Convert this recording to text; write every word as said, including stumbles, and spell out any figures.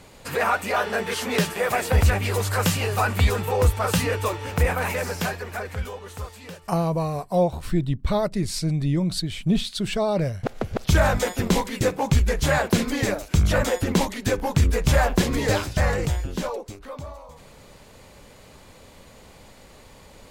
Wer hat die anderen geschmiert? Wer weiß, welcher Virus grassiert? Wann, wie und wo es passiert? Und wer nachher mit kaltem Kalkül logisch sortiert? Aber auch für die Partys sind die Jungs sich nicht zu schade. Jam mit dem Boogie, der Boogie, der jammt in mir. Jam mit dem Boogie, der Boogie, der jammt in mir. Ey, yo, come on.